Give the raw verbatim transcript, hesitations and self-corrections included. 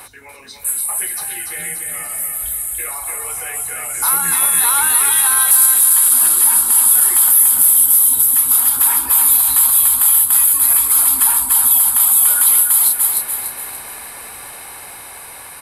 Be one of those, I think it's a key game. Uh, you know, I really think uh, it's going to be hard to get through the